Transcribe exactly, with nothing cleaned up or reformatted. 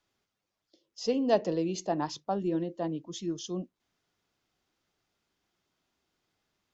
Zein da telebistan aspaldi honetan ikusi duzun